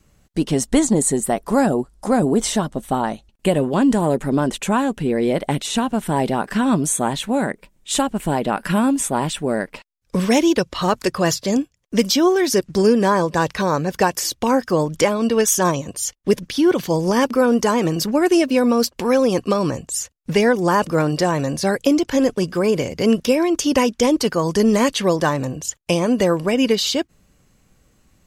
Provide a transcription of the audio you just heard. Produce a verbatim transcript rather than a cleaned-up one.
Because businesses that grow, grow with Shopify. Get a one dollar per month trial period at shopify.com slash work. Shopify.com slash work. Ready to pop the question? The jewelers at Blue Nile dot com have got sparkle down to a science with beautiful lab-grown diamonds worthy of your most brilliant moments. Their lab-grown diamonds are independently graded and guaranteed identical to natural diamonds, and they're ready to ship.